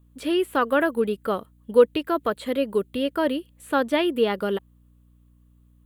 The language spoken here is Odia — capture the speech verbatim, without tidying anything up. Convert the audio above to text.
ଝେଇ ଶଗଡ଼ଗୁଡ଼ିକ ଗୋଟିକ ପଛରେ ଗୋଟିଏ କରି ସଜାଇ ଦିଆଗଲା ।